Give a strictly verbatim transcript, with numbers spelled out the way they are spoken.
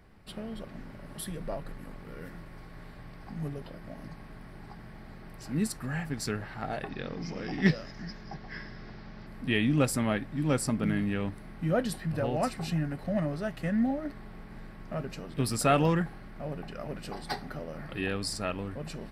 So I was like, I see a balcony over there. It would look like one. So these graphics are high, yo. I was like, yeah. Yeah, you let somebody, you let something in, yo. Yo, I just peeped that wash machine in the corner. Was that Kenmore? I would have chosen. It was a side loader. I would have, I would have chosen a different color. Oh, yeah, it was a side loader. I would have chosen